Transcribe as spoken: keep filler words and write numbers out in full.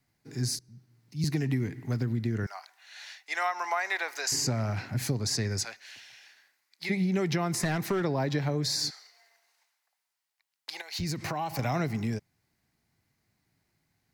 is he's going to do it, whether we do it or not. You know, I'm reminded of this, uh, I feel to say this. I, you, you know John Sanford, Elijah House? You know, he's a prophet. I don't know if you knew that.